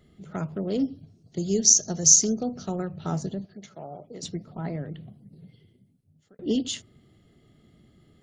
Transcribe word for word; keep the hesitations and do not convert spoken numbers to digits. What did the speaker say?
properly, the use of a single color positive control is required. For each